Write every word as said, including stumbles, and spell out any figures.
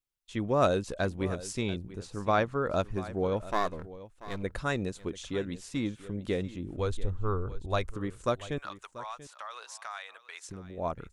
She was, as we have seen, the survivor of his royal father, and the kindness which she had received from Genji was to her like the reflection of the broad starlit sky in a basin of water.